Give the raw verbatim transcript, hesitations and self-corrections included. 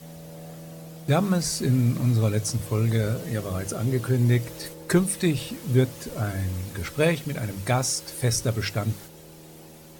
Wir haben es in unserer letzten Folge ja bereits angekündigt. Künftig wird ein Gespräch mit einem Gast fester Bestandteil